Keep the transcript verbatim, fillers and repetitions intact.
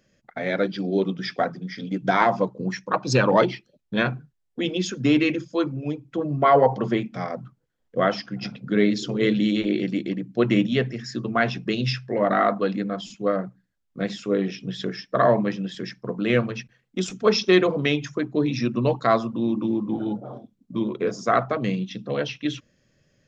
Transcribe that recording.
a Era de Ouro dos quadrinhos lidava com os próprios heróis, né? O início dele ele foi muito mal aproveitado. Eu acho que o Dick Grayson ele, ele, ele poderia ter sido mais bem explorado ali na sua, nas suas, nos seus traumas, nos seus problemas. Isso posteriormente foi corrigido no caso do... do, do, do exatamente. Então, eu acho que isso